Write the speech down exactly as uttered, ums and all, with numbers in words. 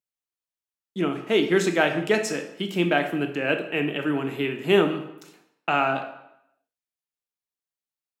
you know, hey, here's a guy who gets it. He came back from the dead and everyone hated him. Uh,